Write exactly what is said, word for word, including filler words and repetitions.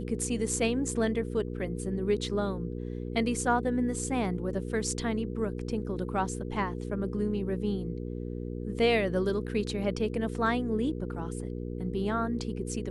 He could see the same slender footprints in the rich loam, and he saw them in the sand where the first tiny brook tinkled across the path from a gloomy ravine. There the little creature had taken a flying leap across it, and beyond he could see the